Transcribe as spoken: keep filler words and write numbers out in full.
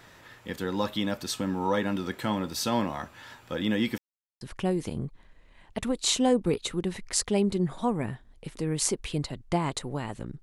if they're lucky enough to swim right under the cone of the sonar. But, you know, you could... of clothing, at which Slowbridge would have exclaimed in horror if the recipient had dared to wear them.